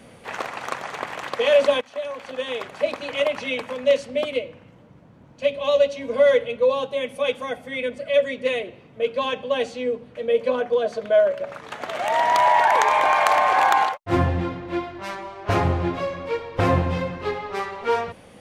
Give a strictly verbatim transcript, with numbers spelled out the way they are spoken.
That is our challenge today. Take the energy from this meeting. Take all that you've heard and go out there and fight for our freedoms every day. May God bless you, and may God bless America.